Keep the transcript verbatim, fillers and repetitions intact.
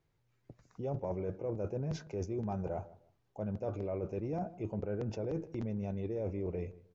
Hi ha un poble prop d'Atenes que es diu Mandra. Quan em toqui la loteria, hi compraré un xalet i me n'hi aniré a viure-hi.